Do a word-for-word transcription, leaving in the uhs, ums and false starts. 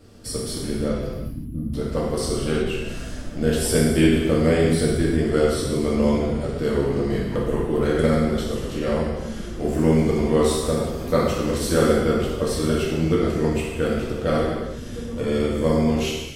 essa possibilidade de tão passageiros. Neste sentido, também no sentido inverso do Manone até o Lamego. A procura é grande nesta região, o volume de negócio, tanto, tanto comercial em termos de passageiros como de volumes pequenos de carga, eh, vamos